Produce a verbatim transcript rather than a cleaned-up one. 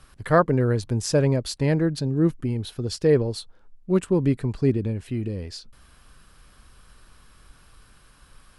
The carpenter has been setting up standards and roof beams for the stables, which will be completed in a few days.